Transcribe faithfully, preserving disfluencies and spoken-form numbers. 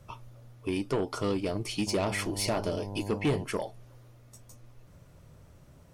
为豆科羊蹄甲属下的一个变种。